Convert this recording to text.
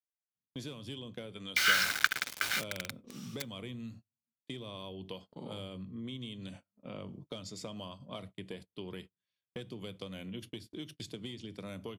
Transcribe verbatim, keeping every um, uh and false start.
niin se on silloin käytännössä äh, Bemarin tila-auto, oh. äh, Minin äh, kanssa sama arkkitehtuuri, etuvetoinen, yksi pilkku viisi litrainen